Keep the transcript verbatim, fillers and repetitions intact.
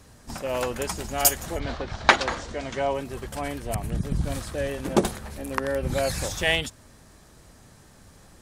So this is not equipment that's, that's going to go into the claim zone. This is going to stay in the, in the rear of the vessel. Change